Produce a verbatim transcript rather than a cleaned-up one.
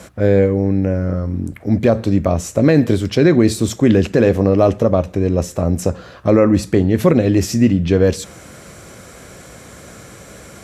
eh, un, um, un piatto di pasta. Mentre succede questo, squilla il telefono dall'altra parte della stanza. Allora lui spegne i fornelli e si dirige verso